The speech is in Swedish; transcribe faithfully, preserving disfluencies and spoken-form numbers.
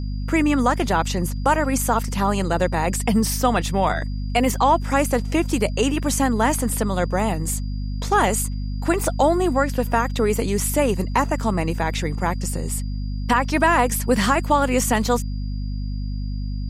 premium luggage options, buttery soft Italian leather bags, and so much more. And is all priced at fifty to eighty percent less than similar brands. Plus, Quince only works with factories that use safe and ethical manufacturing practices. Pack your bags with high-quality essentials